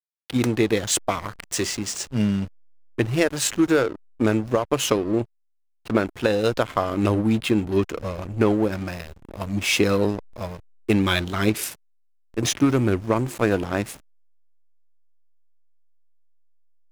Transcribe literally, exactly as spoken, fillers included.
give den det der spark til sidst. Mm. Men her, der slutter man Rubber Soul, som er en plade, der har Norwegian Wood og Nowhere Man og Michelle og In My Life. Den slutter med Run For Your Life.